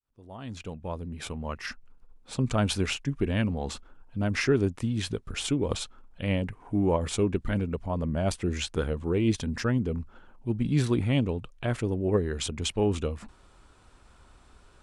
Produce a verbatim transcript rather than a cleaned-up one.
The lions don't bother me so much. Sometimes they're stupid animals, and I'm sure that these that pursue us, and who are so dependent upon the masters that have raised and trained them, will be easily handled after the warriors are disposed of.